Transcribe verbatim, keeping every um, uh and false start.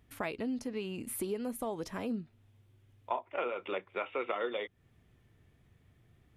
frightening to be seeing this all the time. Oh, like, this is our, like,